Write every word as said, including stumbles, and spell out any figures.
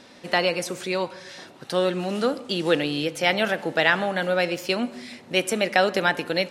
sanitaria que sufrió pues, todo el mundo y bueno, y este año recuperamos una nueva edición de este mercado temático.